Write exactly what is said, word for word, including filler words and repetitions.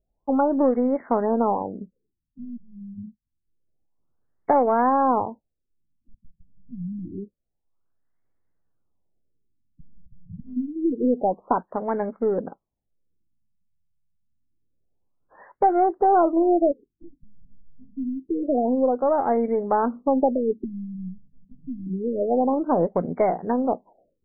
คงไม่บูลลี่เขาแน่นอนอืมแต่ว่าอยู่กับสัตว์ทั้งวันทั้งคืนอ่ะแต่ไม่เจอพี่แบบพี่แท้แล้วก็แบบเอาจริงๆปะมันจะดูจริงแล้วก็มานั่งถ่ายขนแกะนั่งแบบ